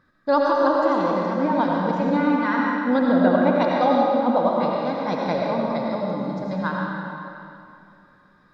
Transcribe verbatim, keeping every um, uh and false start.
แล้วเขาแล้วไก่อะจะทำให้อร่อยมันไม่ใช่ง่ายนะมันเหมือนแบบว่าแค่ไก่ต้มเขาบอกว่าไก่แค่ไก่ไก่ต้มไก่ต้มอย่างนี้ใช่ไหมคะ